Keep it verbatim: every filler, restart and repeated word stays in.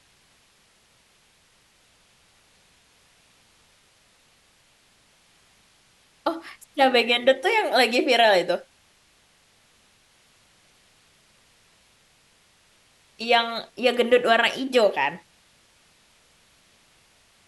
Oh, Cabai Gendut tuh yang lagi viral itu. Yang ya gendut warna hijau kan?